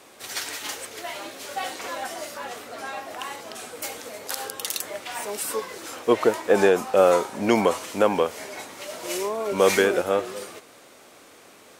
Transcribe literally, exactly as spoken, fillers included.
Zo'n soep. Oké, okay. En dan uh, noemen, number. Oh, my bad, huh?